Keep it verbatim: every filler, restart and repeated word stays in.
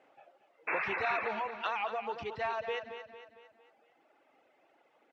وكتابهم أعظم كتاب